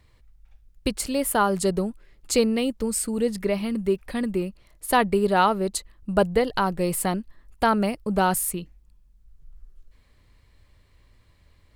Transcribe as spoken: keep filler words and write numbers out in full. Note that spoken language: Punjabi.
ਪਿਛਲੇ ਸਾਲ ਜਦੋਂ ਚੇਨਈ ਤੋਂ ਸੂਰਜ ਗ੍ਰਹਿਣ ਦੇਖਣ ਦੇ ਸਾਡੇ ਰਾਹ ਵਿੱਚ ਬੱਦਲ ਆ ਗਏ ਸਨ ਤਾਂ ਮੈਂ ਉਦਾਸ ਸੀ।